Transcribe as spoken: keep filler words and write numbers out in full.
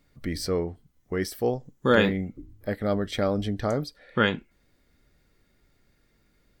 be so wasteful right. during economic challenging times. Right.